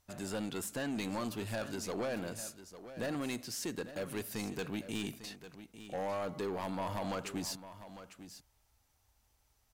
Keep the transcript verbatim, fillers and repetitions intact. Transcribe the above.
this understanding, once we have this awareness, then we need to see that everything that we eat, or the, how much we